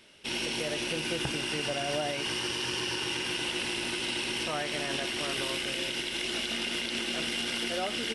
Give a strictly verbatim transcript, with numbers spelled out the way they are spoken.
to get a consistency that I like. So I can end up going a little bit. It also